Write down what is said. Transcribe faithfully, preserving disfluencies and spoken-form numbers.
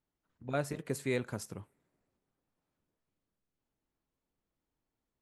Voy a decir que es Fidel Castro.